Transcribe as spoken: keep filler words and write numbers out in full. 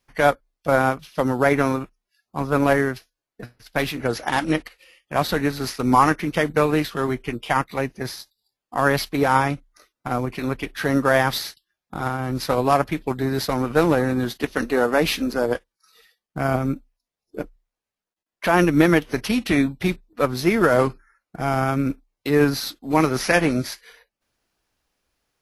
up uh, from a rate on the, on the ventilator if, if the patient goes apneic. It also gives us the monitoring capabilities where we can calculate this R S B I. Uh, we can look at trend graphs. Uh, and so a lot of people do this on the ventilator, and there's different derivations of it. Um, trying to mimic the T-tube of zero um, is one of the settings.